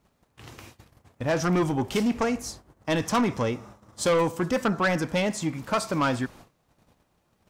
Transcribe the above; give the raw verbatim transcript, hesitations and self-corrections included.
It has removable kidney plates and a tummy plate, so for different brands of pants you can customize your